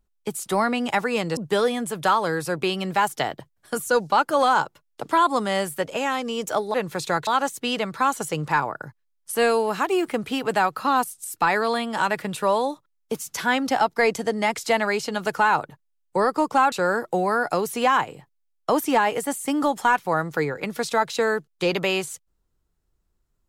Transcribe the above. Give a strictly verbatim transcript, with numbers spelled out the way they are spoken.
It's storming every industry. Billions of dollars are being invested. So buckle up. The problem is that A I needs a lot of infrastructure, a lot of speed and processing power. So how do you compete without costs spiraling out of control? It's time to upgrade to the next generation of the cloud. Oracle Cloud or O C I. O C I is a single platform for your infrastructure, database,